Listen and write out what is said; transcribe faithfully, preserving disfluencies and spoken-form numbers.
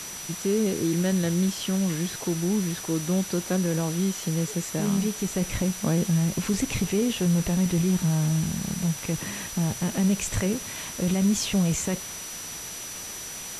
Et ils mènent la mission jusqu'au bout, jusqu'au don total de leur vie si nécessaire. Une vie qui est sacrée. Oui. Vous écrivez, je me permets de lire un, donc, un, un extrait, « La mission est sacrée.